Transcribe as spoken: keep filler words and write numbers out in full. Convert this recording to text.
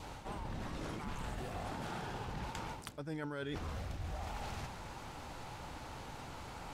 I think I'm ready.